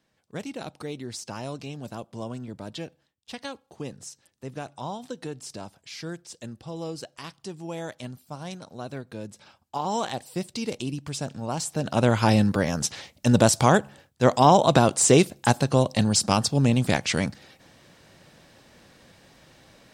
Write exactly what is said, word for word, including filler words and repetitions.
Ready to upgrade your style game without blowing your budget? Check out Quince. They've got all the good stuff, shirts and polos, activewear, and fine leather goods, all at fifty to eighty percent less than other high-end brands. And the best part? They're all about safe, ethical, and responsible manufacturing.